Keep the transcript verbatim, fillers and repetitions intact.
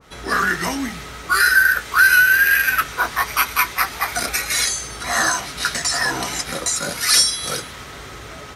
Where are you going?